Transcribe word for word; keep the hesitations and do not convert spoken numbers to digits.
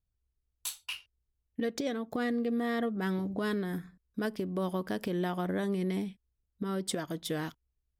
Lutino kwan gimaro bango gwana ma kiboko ka kiloko rangine ma ocwak ocwak.